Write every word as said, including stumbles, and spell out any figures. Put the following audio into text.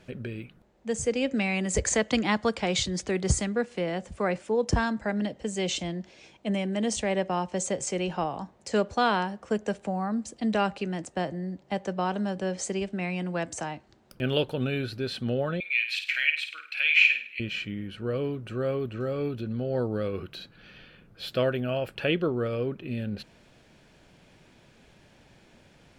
be. The City of Marion is accepting applications through December fifth for a full-time permanent position in the administrative office at City Hall. To apply, click the Forms and Documents button at the bottom of the City of Marion website. In local news this morning, it's transportation issues, roads, roads, roads, and more roads. Starting off Tabor Road in